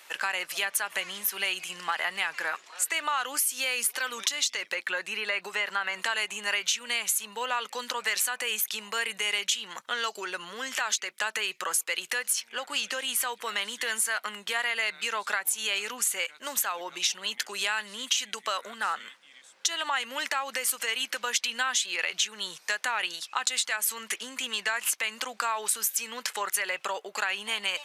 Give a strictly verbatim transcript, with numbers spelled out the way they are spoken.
care viața peninsulei din Marea Neagră. Stema Rusiei strălucește pe clădirile guvernamentale din regiune, simbol al controversatei schimbări de regim. În locul mult așteptatei prosperități, locuitorii s-au pomenit însă în ghearele birocrației ruse. Nu s-au obișnuit cu ea nici după un an. Cel mai mult au de suferit băștinașii regiunii, tătarii. Aceștia sunt intimidați pentru că au susținut forțele pro-ucrainene.